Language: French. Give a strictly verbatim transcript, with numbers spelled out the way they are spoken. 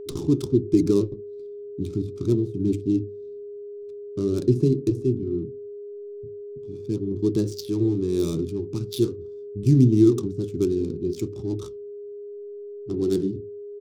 trop trop de dégâts. Il faut vraiment se méfier. Euh, essaye, essaye de, de faire une rotation, mais euh, genre partir du milieu, comme ça tu vas les, les surprendre, à mon avis.